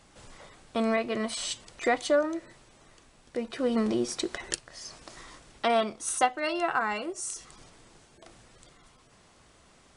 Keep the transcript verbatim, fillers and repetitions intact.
and we're going to stretch them between these two pegs. And separate your eyes.